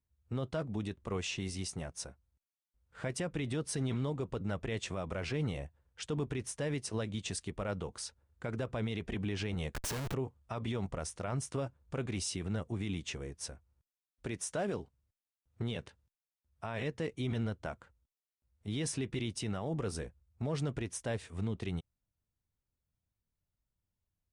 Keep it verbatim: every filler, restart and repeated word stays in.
Но так будет проще изъясняться. Хотя придется немного поднапрячь воображение, чтобы представить логический парадокс, когда по мере приближения к центру объем пространства прогрессивно увеличивается. Представил? Нет. А это именно так. Если перейти на образы, можно представить внутренний